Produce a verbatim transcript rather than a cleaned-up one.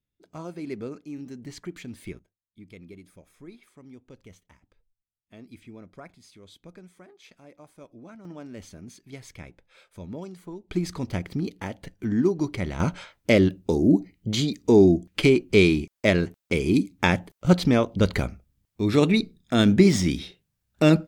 are available in the description field. You can get it for free from your podcast app. And if you want to practice your spoken French, I offer one-on-one lessons via Skype. For more info, please contact me at logokala, L O G O K A L A, at hotmail dot com. Aujourd'hui, un baiser, un